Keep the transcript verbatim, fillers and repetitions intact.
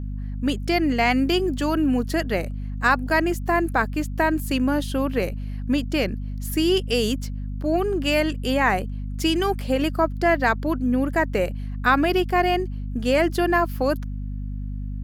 ᱢᱤᱫᱴᱟᱝ landing zone ᱢᱩᱪᱟᱹᱫ ᱨᱮ ᱟᱯᱷᱜᱟᱱᱤᱥᱛᱟᱱᱼᱯᱟᱠᱤᱥᱛᱟᱱ ᱥᱤᱢᱟᱹ ᱥᱩᱨ ᱨᱮ ᱢᱤᱫᱴᱟᱝ ᱥᱤ ᱮᱭᱤᱪ ᱯᱩᱱ ᱜᱮᱞ ᱮᱭᱟᱭ ᱪᱤᱱᱩᱠ ᱦᱮᱞᱤᱠᱟᱯᱴᱟᱨ ᱨᱟᱹᱯᱩᱫ ᱧᱩᱨ ᱠᱟᱛᱮ ᱟᱢᱮᱨᱤᱠᱟ ᱨᱮᱱ ᱜᱮᱞ ᱡᱚᱱᱟ ᱯᱷᱟᱹᱫ